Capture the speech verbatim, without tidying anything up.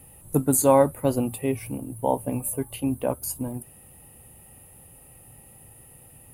The bizarre presentation involving thirteen ducks in an